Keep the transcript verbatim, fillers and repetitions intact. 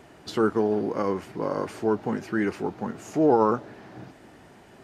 circle of uh, four point three to four point four,